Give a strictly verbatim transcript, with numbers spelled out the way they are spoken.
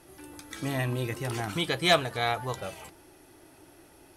แม่มีกระเทียมน้ำมีกระเทียมแล้วก็พวกกับ